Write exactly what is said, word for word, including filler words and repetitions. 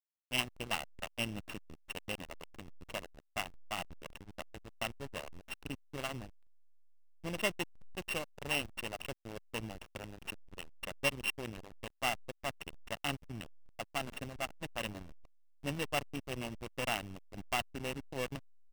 e anche l'altra N C D, sebbene la questione iniziale fosse valida seduta per settanta giorni, strutturalmente. Nonostante tutto ciò, Renzi e la sua corte mostrano incertezza. Berlusconi non per parte pazienza, anzi no, al pane se ne va, ne faremo nulla. Nel mio partito non voteranno compatti le riforme,